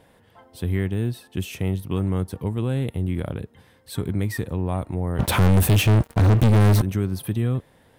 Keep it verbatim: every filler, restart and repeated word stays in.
So here it is. Just change the blend mode to overlay and you got it. So it makes it a lot more time efficient. I hope you guys enjoyed this video.